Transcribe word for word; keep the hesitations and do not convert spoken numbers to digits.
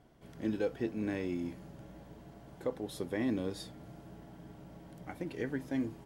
Ended up hitting a couple savannas. I think everything